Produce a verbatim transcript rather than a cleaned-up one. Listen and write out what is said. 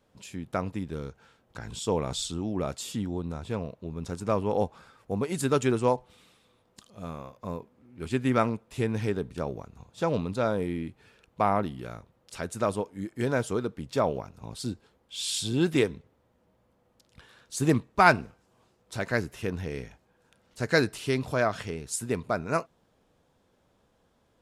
去当地的感受啦、食物啦、气温啦，像我们才知道说，哦，我们一直都觉得说，呃呃，有些地方天黑的比较晚哦，像我们在巴黎啊，才知道说，原来所谓的比较晚哦，是十点十点半才开始天黑，才开始天快要黑，十点半，那